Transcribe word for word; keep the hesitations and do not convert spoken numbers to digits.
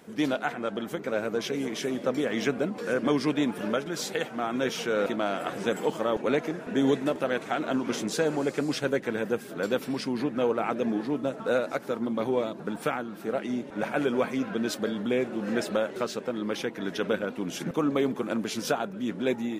بدينا احنا بالفكره، هذا شيء شيء طبيعي جدا. موجودين في المجلس صحيح، ما عندناش كما احزاب اخرى، ولكن بودنا بطبيعه الحال انه باش نساهموا، لكن مش هذاك الهدف. الهدف مش وجودنا ولا عدم وجودنا، اكثر مما هو بالفعل في رايي الحل الوحيد بالنسبه للبلاد، وبالنسبه خاصه للمشاكل اللي تجابهها تونس. كل ما يمكن ان باش نساعد به بلادي